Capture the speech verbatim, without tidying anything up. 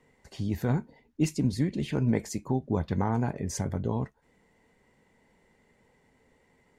Kiefer ist im südlicheren Mexiko, Guatemala, El Salvador